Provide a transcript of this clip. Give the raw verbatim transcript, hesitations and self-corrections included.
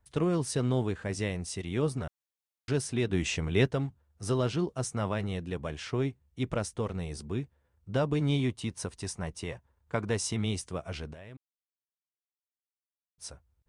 Строился новый хозяин серьезно, уже следующим летом заложил основание для большой и просторной избы, дабы не ютиться в тесноте, когда семейство ожидаем.